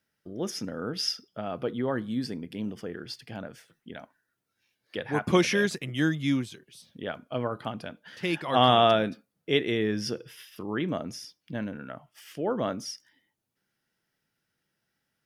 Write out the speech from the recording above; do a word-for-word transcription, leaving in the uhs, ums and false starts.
listeners, uh, but you are using the Game Deflators to kind of, you know, get happy. We're pushers and you're users. Yeah, of our content. Take our uh, content. It is three months. No, no, no, no. Four months